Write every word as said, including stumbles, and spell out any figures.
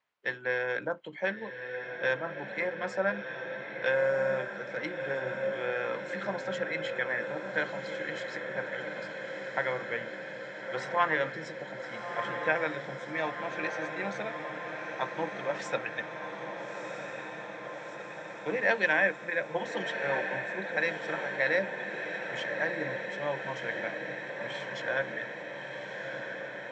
ال اللابتوب حلو آآ MacBook Air مثلًا آآ ت تلاقيه ب ب في خمستاشر إنش كمان، أنت ممكن تلاقي خمستاشر إنش بسكة أربعين مثلًا، حاجة وأربعين بس طبعًا هيبقى ميتين ستة وخمسين عشان تعلى لخمسمية واتناشر SSD مثلًا هتنُط بقى في السبعينات. قليل أوي أنا عارف قليل أوي، هو بُص مش هو المفروض حاليًا بصراحة كلاب مش أقل من خمسمية واتناشر يا جدعان، مش مش أقل يعني.